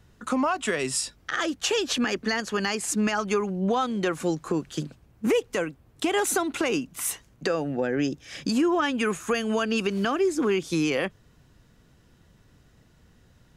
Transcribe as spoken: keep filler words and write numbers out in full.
Comadres. I changed my plans when I smelled your wonderful cooking. Victor, get us some plates. Don't worry. You and your friend won't even notice we're here.